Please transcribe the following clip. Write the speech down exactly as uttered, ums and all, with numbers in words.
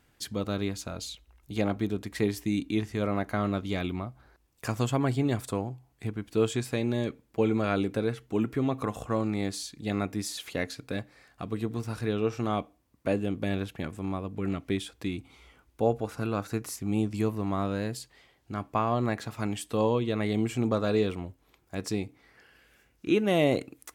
στην μπαταρία σας για να πείτε ότι ξέρεις τι, ήρθε η ώρα να κάνω ένα διάλειμμα. Καθώς άμα γίνει αυτό, οι επιπτώσεις θα είναι πολύ μεγαλύτερες, πολύ πιο μακροχρόνιες για να τις φτιάξετε. Από εκεί που θα χρειαζόσουν πέντε μέρες, μια εβδομάδα, μπορεί να πεις ότι πω πω θέλω αυτή τη στιγμή δύο εβδομάδες να πάω να εξαφανιστώ για να γεμίσουν οι μπαταρίες μου. Έτσι. Είναι,